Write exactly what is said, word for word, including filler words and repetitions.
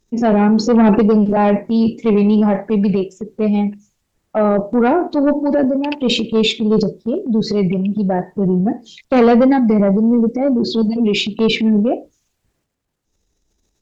इस आराम से वहां पे गंगा आरती त्रिवेणी घाट पे भी देख सकते हैं अ, पूरा। तो वो पूरा दिन आप ऋषिकेश के लिए रखिए। दूसरे दिन की बात करी मैं, पहला दिन आप देहरादून में बिताए, दूसरा दिन ऋषिकेश में हो गया।